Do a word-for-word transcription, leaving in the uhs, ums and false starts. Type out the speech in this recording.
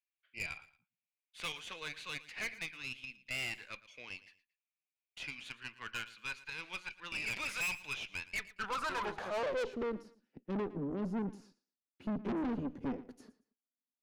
Yeah. So, so like, so like, technically, he did appoint two Supreme Court judges. It wasn't really an accomplishment. It, it wasn't an accomplishment, and it wasn't people he picked.